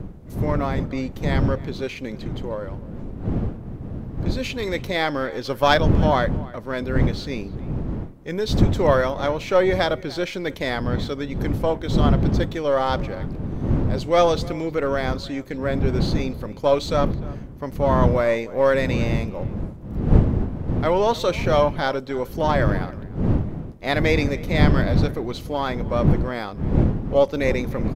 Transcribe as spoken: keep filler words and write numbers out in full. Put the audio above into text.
four nine B camera positioning tutorial. Positioning the camera is a vital part of rendering a scene. In this tutorial, I will show you how to position the camera so that you can focus on a particular object, as well as to move it around so you can render the scene from close-up, from far away, or at any angle. I will also show how to do a fly-around, animating the camera as if it was flying above the ground, alternating from